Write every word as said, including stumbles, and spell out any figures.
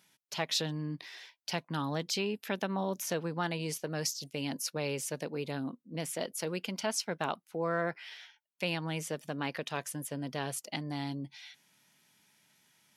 protection technology for the mold. So we want to use the most advanced ways so that we don't miss it. So we can test for about four families of the mycotoxins in the dust, and then